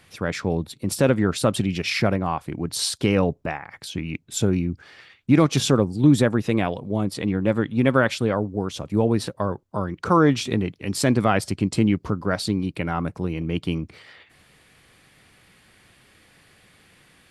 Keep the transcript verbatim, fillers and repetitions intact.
thresholds, instead of your subsidy just shutting off, it would scale back. So you, so you, you don't just sort of lose everything all at once, and you're never, you never actually are worse off. You always are, are encouraged and incentivized to continue progressing economically and making